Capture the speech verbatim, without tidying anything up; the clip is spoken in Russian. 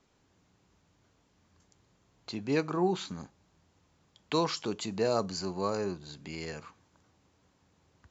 тебе грустно то что тебя обзывают сбер